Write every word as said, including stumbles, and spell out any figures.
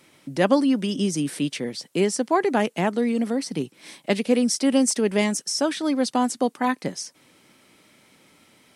W B E Z Features is supported by Adler University, educating students to advance socially responsible practice.